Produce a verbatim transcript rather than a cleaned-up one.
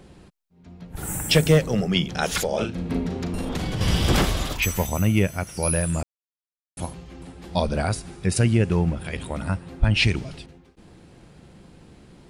چک عمومی اطفال، شفاخانه اطفال مرفا. آدرس حصه دوم خیرخانه پنجشیروات.